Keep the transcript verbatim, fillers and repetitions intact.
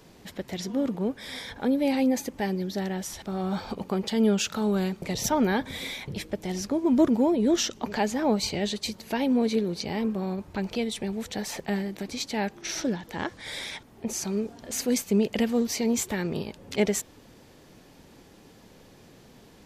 w Petersburgu. Oni wyjechali na stypendium zaraz po ukończeniu szkoły Gersona i w Petersburgu już okazało się, że ci dwaj młodzi ludzie, bo Pankiewicz miał wówczas dwadzieścia trzy lata, są swoistymi rewolucjonistami.